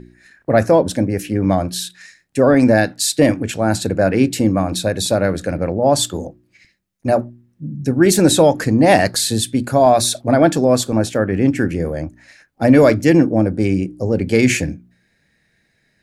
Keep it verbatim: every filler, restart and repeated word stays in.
what I thought was going to be a few months. During that stint, which lasted about eighteen months, I decided I was going to go to law school. Now, the reason this all connects is because when I went to law school and I started interviewing, I knew I didn't want to be a litigation